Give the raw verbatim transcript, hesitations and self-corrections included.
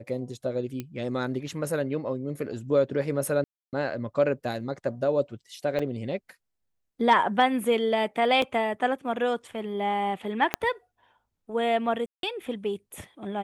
مكان تشتغلي فيه؟ يعني ما عندكيش مثلا يوم او يومين في الاسبوع تروحي مثلا ما- المقر بتاع المكتب دوت وتشتغلي من هناك؟ لا، بنزل ثلاثة ثلاث مرات في ال- في المكتب، ومرتين في البيت اونلاين.